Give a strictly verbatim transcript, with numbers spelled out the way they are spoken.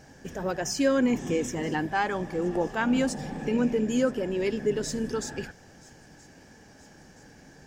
Estas vacaciones que se adelantaron, que hubo cambios, tengo entendido que a nivel de los centros